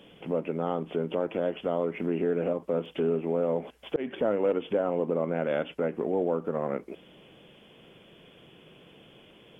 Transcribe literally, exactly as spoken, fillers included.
It's a bunch of nonsense. Our tax dollars should be here to help us, too, as well. State's kind of let us down a little bit on that aspect, but we're working on it.